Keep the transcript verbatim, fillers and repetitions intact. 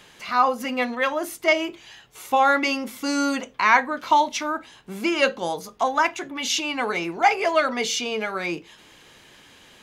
housing and real estate, farming, food, agriculture, vehicles, electric machinery, regular machinery,